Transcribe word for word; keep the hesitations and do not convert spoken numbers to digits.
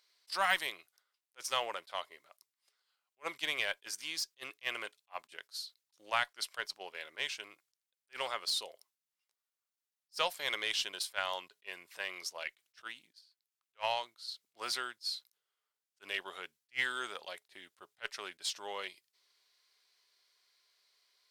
driving. That's not what I'm talking about. What I'm getting at is these inanimate objects lack this principle of animation. They don't have a soul. Self-animation is found in things like trees, dogs, lizards, the neighborhood deer that like to perpetually destroy